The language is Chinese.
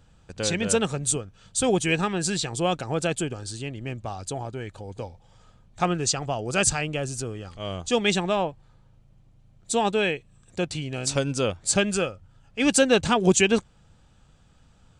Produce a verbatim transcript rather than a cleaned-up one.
对前面真的很准，所以我觉得他们是想说要赶快在最短时间里面把中华队口斗，他们的想法我在猜应该是这样，嗯，就没想到中华队的体能撑着撑着，因为真的他我觉得